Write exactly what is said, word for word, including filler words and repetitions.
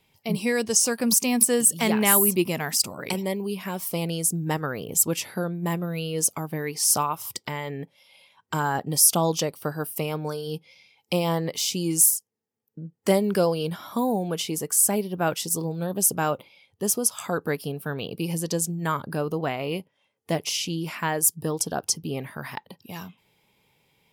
And here are the circumstances, and yes. now we begin our story. And then we have Fanny's memories, which her memories are very soft and uh, nostalgic for her family. And she's then going home, which she's excited about, she's a little nervous about. This was heartbreaking for me because it does not go the way that she has built it up to be in her head. Yeah.